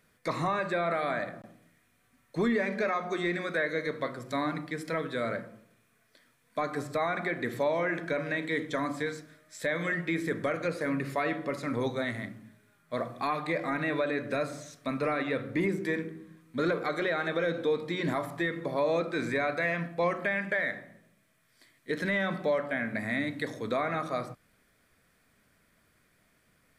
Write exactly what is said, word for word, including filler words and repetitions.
कहाँ जा रहा है। कोई एंकर आपको ये नहीं बताएगा कि पाकिस्तान किस तरफ जा रहा है। पाकिस्तान के डिफ़ॉल्ट करने के चांसेस सत्तर से बढ़कर पचहत्तर परसेंट हो गए हैं और आगे आने वाले दस, पंद्रह या बीस दिन, मतलब अगले आने वाले दो तीन हफ्ते बहुत ज़्यादा इम्पोर्टेंट हैं। इतने इम्पोर्टेंट हैं कि खुदा ना खास्ता